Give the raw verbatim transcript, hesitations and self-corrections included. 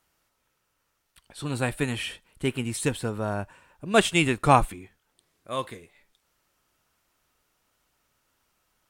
as soon as I finish taking these sips of uh, a much-needed coffee. Okay.